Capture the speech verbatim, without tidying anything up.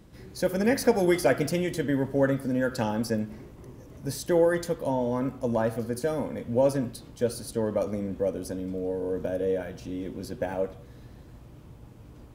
So for the next couple of weeks, I continued to be reporting for the New York Times, and the story took on a life of its own. It wasn't just a story about Lehman Brothers anymore or about A I G. It was about